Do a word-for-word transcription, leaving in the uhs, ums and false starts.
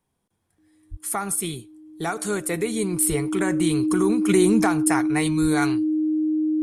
ฟังสิ แล้วเธอจะได้ยินเสียงกระดิ่งกรุ้งกริ้งดังจากในเมือง